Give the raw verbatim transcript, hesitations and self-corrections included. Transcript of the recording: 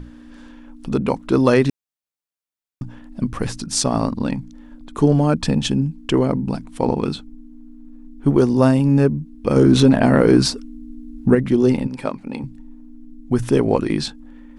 For the doctor laid his and pressed it silently to call my attention to our black followers, who were laying their bows and arrows regularly in company with their waddies